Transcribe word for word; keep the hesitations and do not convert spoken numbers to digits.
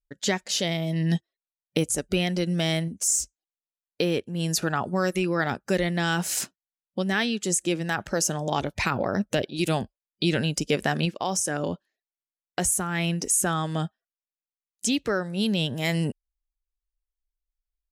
rejection, it's abandonment, it means we're not worthy, we're not good enough. Well, now you've just given that person a lot of power that you don't you don't need to give them. You've also assigned some deeper meaning and